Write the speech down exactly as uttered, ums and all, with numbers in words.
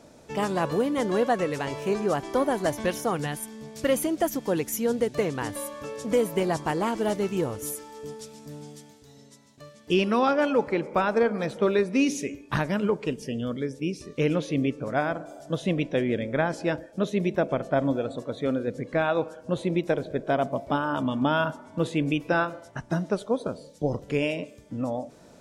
La Buena Nueva del Evangelio a todas las personas presenta su colección de temas desde la Palabra de Dios. Y no hagan lo que el Padre Ernesto les dice, hagan lo que el Señor les dice. Él nos invita a orar, nos invita a vivir en gracia, nos invita a apartarnos de las ocasiones de pecado, nos invita a respetar a papá, a mamá, nos invita a tantas cosas. ¿Por qué no